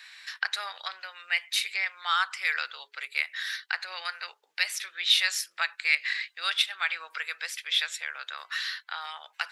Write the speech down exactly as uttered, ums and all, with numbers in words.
ಅಥವಾ ಒಂದು ಮೆಚ್ಚುಗೆ ಮಾತು ಹೇಳೋದು ಒಬ್ಬರಿಗೆ, ಅಥವಾ ಒಂದು ಬೆಸ್ಟ್ ವಿಶಸ್ ಬಗ್ಗೆ ಯೋಚನೆ ಮಾಡಿ ಒಬ್ಬರಿಗೆ ಬೆಸ್ಟ್ ವಿಶಸ್ ಹೇಳೋದು,